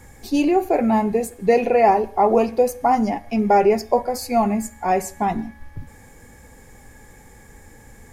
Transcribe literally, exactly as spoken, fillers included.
Gilio Fernández del Real ha vuelto a España en varias ocasiones a España.